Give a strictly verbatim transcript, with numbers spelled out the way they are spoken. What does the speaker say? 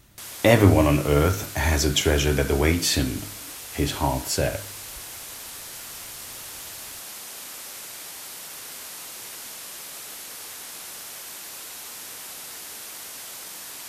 Everyone on earth has a treasure that awaits him, his heart said.